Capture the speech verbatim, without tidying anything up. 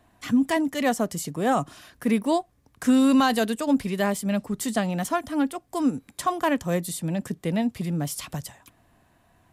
잠깐 끓여서 드시고요. 그리고 그마저도 조금 비리다 하시면 고추장이나 설탕을 조금 첨가를 더해 주시면 그때는 비린 맛이 잡아져요.